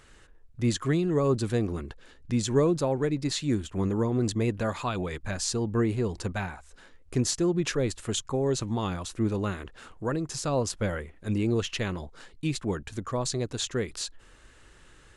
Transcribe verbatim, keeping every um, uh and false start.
These green roads of England, these roads already disused when the Romans made their highway past Silbury Hill to Bath, can still be traced for scores of miles through the land, running to Salisbury and the English Channel, eastward to the crossing at the Straits.